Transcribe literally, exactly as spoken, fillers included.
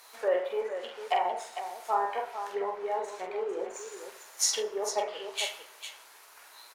purchase it as part of your V R Studios studio package.